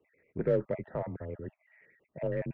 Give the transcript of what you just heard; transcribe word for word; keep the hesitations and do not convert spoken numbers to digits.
with art by Tom Riley. And